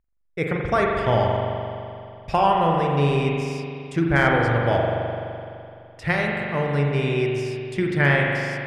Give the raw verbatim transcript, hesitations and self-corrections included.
It can play Pong. Pong only needs two paddles and a ball. Tank only needs two tanks